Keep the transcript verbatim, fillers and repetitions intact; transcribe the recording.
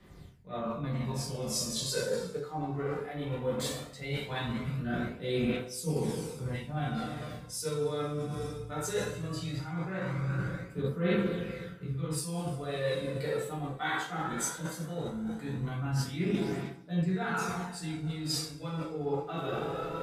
well, medieval swords is just a, the common grip anyone would take when picking out a sword of any kind. So um, that's it. If you want to use hammer grip, feel free. If you've got a sword where you get the thumb on the back strap, it's comfortable and good no matter for you, then do that. So you can use one or other.